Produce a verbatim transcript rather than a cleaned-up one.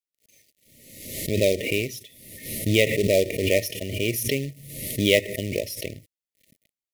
without haste, yet without arrest and hasting, yet unresting.